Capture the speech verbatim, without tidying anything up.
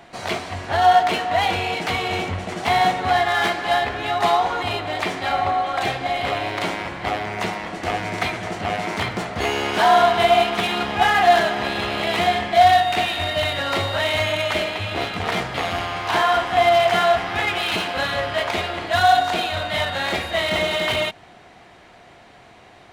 Hug you, baby, and when I'm done, you won't even know her name. I'll make you proud of me in every little way. I'll say those pretty words that you know she'll never say.